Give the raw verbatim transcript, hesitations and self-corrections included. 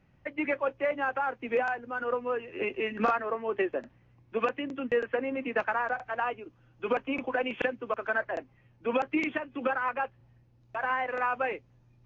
Ejjige qottee nyaataarti biyaa ilmaan Oromoo ilmaan Oromoo teessan. Dubartiin tun teessanii miti karaa dhalaa jiru. Dubartiin kudhanii shantu bakka kanatti. Dubartii shantu garaa gat garaa irraa bahe.